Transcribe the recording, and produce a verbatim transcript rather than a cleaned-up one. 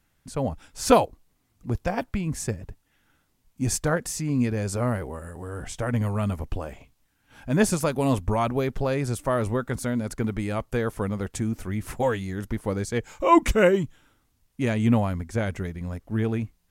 so on. So, with that being said, you start seeing it as, all right, we're we're starting a run of a play. And this is like one of those Broadway plays, as far as we're concerned, that's going to be up there for another two, three, four years before they say, okay. Yeah, you know I'm exaggerating. Like, really?